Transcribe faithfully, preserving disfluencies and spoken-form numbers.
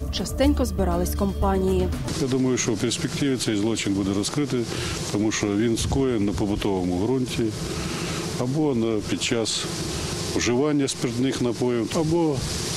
Частенько збирались компанії. Я думаю, що в перспективі цей злочин буде розкритий, тому що він скоєн на побутовому ґрунті або під час вживання спиртних напоїв, або